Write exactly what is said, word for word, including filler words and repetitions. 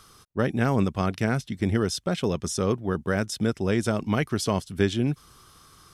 Right now in the podcast, you can hear a special episode where Brad Smith lays out Microsoft's vision